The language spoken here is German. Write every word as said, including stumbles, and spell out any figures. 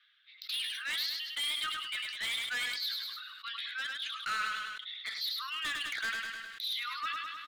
Die Fürstenbildung nimmt weltweit zu und führt zu Armut, erzwungener Migration